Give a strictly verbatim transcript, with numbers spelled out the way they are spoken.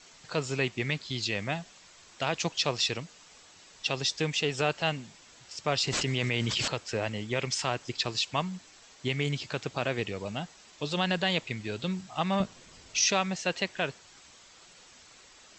hazırlayıp yemek yiyeceğime daha çok çalışırım. Çalıştığım şey zaten sipariş ettiğim yemeğin iki katı. Hani yarım saatlik çalışmam yemeğin iki katı para veriyor bana. O zaman neden yapayım diyordum. Ama şu an mesela tekrar